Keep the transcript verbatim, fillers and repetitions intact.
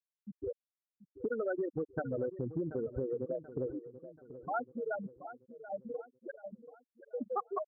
Solo vaya buscando el tiempo de juego de la